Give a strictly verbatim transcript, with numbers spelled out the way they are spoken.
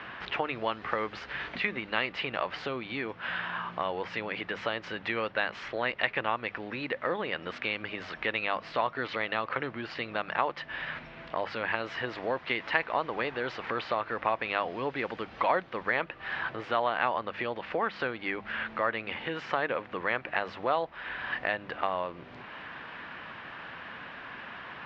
twenty-one probes to the nineteen of Soyu. Uh, we'll see what he decides to do with that slight economic lead early in this game. He's getting out Stalkers right now, chrono boosting them out. Also has his Warp Gate tech on the way. There's the first Stalker popping out. Will be able to guard the ramp. Zella out on the field for Soyu, guarding his side of the ramp as well. And um,